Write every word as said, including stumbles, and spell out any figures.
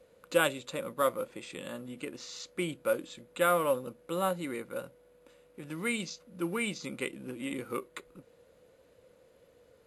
Dad used to take my brother fishing, and you get the speedboats and go along the bloody river. If the reeds, the weeds didn't get you the, your hook,